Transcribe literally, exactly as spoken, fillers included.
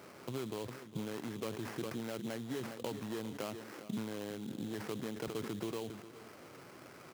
bo Izba Dyscyplinarna jest objęta, jest objęta procedurą